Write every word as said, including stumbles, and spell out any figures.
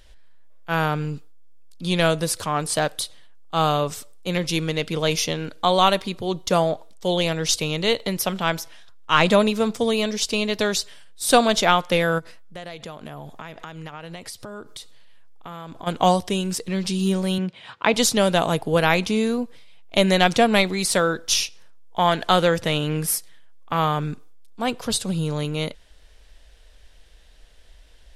um, you know, this concept of energy manipulation. A lot of people don't fully understand it, and sometimes I don't even fully understand it. There's so much out there that I don't know. I, I'm not an expert um, on all things energy healing. I just know that, like, what I do, and then I've done my research on other things, um, like crystal healing. It